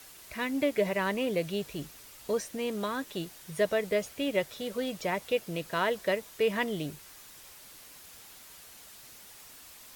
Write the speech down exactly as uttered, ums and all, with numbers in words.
ठंड गहराने लगी थी, उसने माँ की जबरदस्ती रखी हुई जैकेट निकाल कर पहन ली।